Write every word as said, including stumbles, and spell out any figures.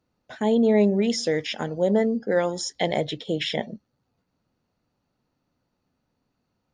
pioneering research on women, girls, and education.